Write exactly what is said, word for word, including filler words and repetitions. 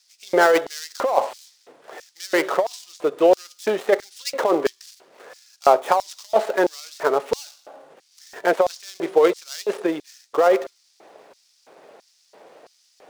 he married Mary Cross. Mary Cross was the daughter of two Second Fleet convicts, uh, Charles Cross and Rose Hannah Flood. And so I stand before you today as the great